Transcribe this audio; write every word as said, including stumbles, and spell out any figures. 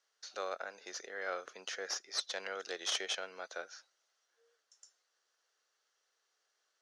law, and his area of interest is general legislation matters.